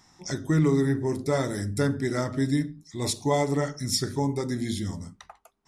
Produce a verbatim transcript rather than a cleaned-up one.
è quello di riportare in tempi rapidi la squadra in seconda divisione.